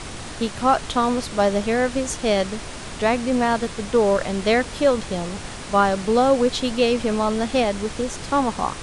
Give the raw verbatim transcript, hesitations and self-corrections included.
He caught Thomas by the hair of his head, dragged him out at the door, and there killed him by a blow which he gave him on the head with his tomahawk.